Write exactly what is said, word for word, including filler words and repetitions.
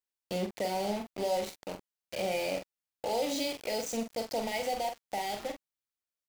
Então, lógico, é, hoje eu sinto que eu estou mais adaptada